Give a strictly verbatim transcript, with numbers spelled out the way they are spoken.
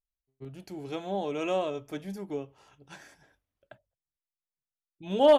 Pas du tout, vraiment, oh là là, pas du tout quoi. Moi?